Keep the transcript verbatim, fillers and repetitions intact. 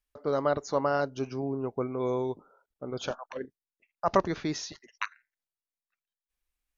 da marzo a maggio, giugno, quando, quando c'erano poi... Ah, proprio fissi.